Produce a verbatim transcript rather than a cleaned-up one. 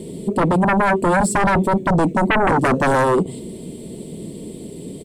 Category में ढेर सारे इफेक्ट देखने को मिल जाता है।